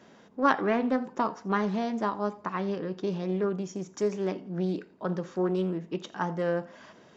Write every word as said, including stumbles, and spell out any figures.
What random talks? My hands are all tired. Okay, hello. This is just like we on the phoning with each other.